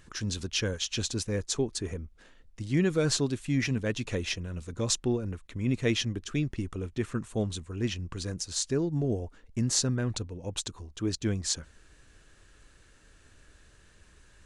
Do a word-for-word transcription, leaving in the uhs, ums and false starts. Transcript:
doctrines of the Church just as they are taught to him. The universal diffusion of education and of the gospel and of communication between people of different forms of religion presents a still more insurmountable obstacle to his doing so.